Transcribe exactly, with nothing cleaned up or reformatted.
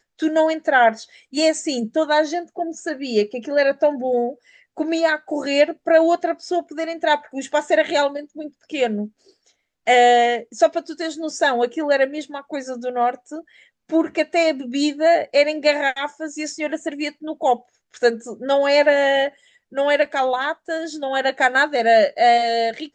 tu não entrares. E é assim, toda a gente, como sabia que aquilo era tão bom, comia a correr para outra pessoa poder entrar, porque o espaço era realmente muito pequeno. Uh, só para tu teres noção, aquilo era mesmo a coisa do norte, porque até a bebida era em garrafas e a senhora servia-te no copo. Portanto, não era, não era cá latas, não era cá nada, era uh, Rico